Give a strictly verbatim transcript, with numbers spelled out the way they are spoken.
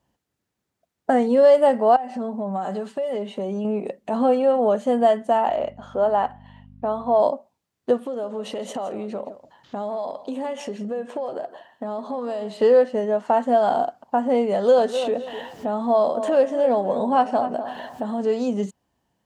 嗯，因为在国外生活嘛，就非得学英语。然后因为我现在在荷兰，然后就不得不学小语种。然后一开始是被迫的，然后后面学着学着发现了发现一点乐趣，然后特别是那种文化上的，然后就一直